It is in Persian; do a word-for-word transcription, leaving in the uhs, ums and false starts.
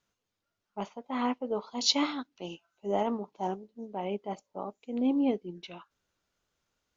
وسط حرف دختر چه حقی؟ پدر محترمتون برای دست به آب که نمیاد اینجا